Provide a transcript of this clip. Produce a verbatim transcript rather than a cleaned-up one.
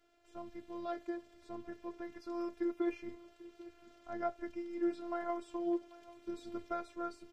Some people like it, some people think it's a little too fishy. I got picky eaters in my household. This is the best recipe.